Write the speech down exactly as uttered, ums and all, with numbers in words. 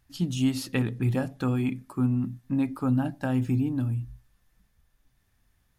Naskiĝis el rilatoj kun nekonataj virinoj.